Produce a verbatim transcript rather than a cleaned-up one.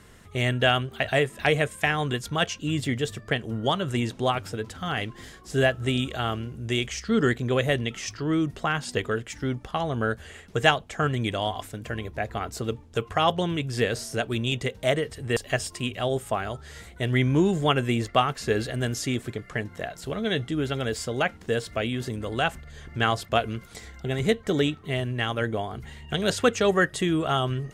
And um, I, I've, I have found that it's much easier just to print one of these blocks at a time, so that the um, the extruder can go ahead and extrude plastic or extrude polymer without turning it off and turning it back on. So the, the problem exists that we need to edit this S T L file and remove one of these boxes and then see if we can print that. So what I'm going to do is I'm going to select this by using the left mouse button. I'm going to hit delete, and now they're gone. And I'm going to switch over to um,